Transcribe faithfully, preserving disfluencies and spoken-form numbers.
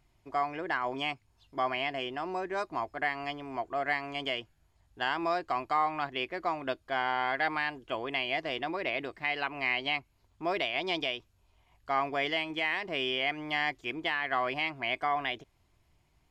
con lứa đầu nha. Bò mẹ thì nó mới rớt một cái răng, một đôi răng nha gì. Đã mới còn con rồi. Thì cái con đực uh, Raman trụi này á, thì nó mới đẻ được hai mươi lăm ngày nha. Mới đẻ nha gì. Còn quầy Lan giá thì em uh, kiểm tra rồi ha. Mẹ con này